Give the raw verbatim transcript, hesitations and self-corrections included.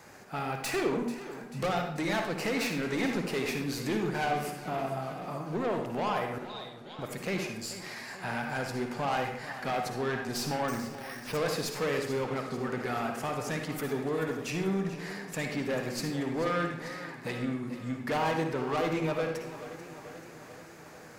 uh, too, but the application or the implications do have uh, worldwide ramifications uh, as we apply God's Word this morning. So let's just pray as we open up the Word of God. Father, thank you for the Word of Jude. Thank you that it's in your Word, that you, you guided the writing of it.